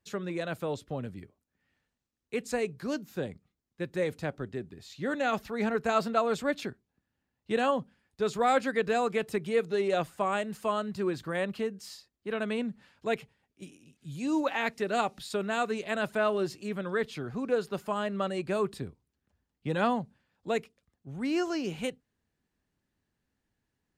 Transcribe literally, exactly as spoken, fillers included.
from the N F L's point of view. It's a good thing that Dave Tepper did this. You're now three hundred thousand dollars richer. You know, does Roger Goodell get to give the uh, fine fund to his grandkids? You know what I mean? Like, y- you acted up, so now the N F L is even richer. Who does the fine money go to? You know? Like, really hit